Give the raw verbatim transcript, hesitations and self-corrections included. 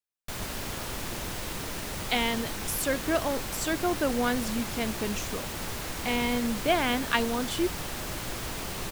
and circle circle the ones you can control. And then I want you